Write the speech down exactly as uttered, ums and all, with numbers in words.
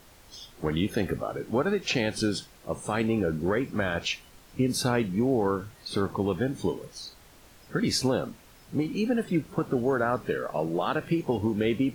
When you think about it, what are the chances of finding a great match inside your circle of influence? Pretty slim. I mean, even if you put the word out there, a lot of people who may be